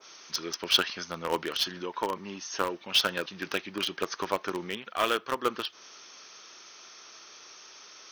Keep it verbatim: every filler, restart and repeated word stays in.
co to jest powszechnie znany objaw, czyli dookoła miejsca ukąszenia, taki duży plackowaty rumień, ale problem też